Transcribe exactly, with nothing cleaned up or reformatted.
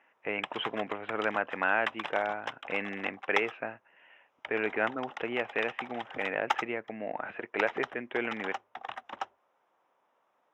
eh, incluso como profesor de matemática, en empresas, pero lo que más me gustaría hacer así como en general sería como hacer clases dentro de la universidad.